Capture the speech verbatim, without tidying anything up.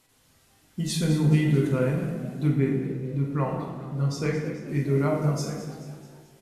Il se nourrit de graines, de baies, de plantes, d'insectes et de larves d'insectes.